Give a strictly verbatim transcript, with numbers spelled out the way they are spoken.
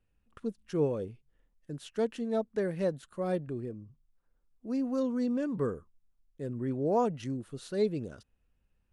with joy, and stretching up their heads cried to him, "We will remember and reward you for saving us."